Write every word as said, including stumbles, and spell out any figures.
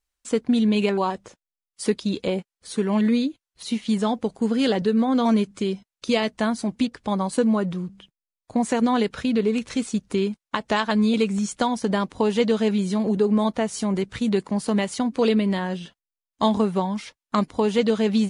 sept mille mégawatts. Ce qui est, selon lui, suffisant pour couvrir la demande en été, qui a atteint son pic pendant ce mois d'août. Concernant les prix de l'électricité, Attar a nié l'existence d'un projet de révision ou d'augmentation des prix de consommation pour les ménages. En revanche, un projet de révision